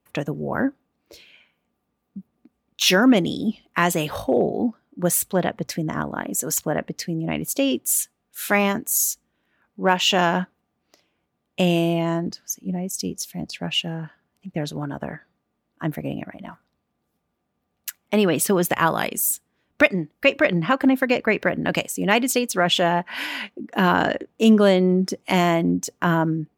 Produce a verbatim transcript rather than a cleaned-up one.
after the war. Germany as a whole was split up between the Allies. It was split up between the United States, France, Russia, and was it United States, France, Russia? I think there's one other. I'm forgetting it right now. Anyway, so it was the Allies. Britain, Great Britain. How can I forget Great Britain? Okay, so United States, Russia, uh, England, and um,